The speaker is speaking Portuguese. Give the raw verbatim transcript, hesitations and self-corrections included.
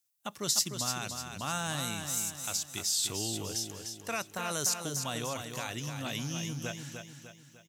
aproximar mais as pessoas, tratá-las com maior carinho ainda,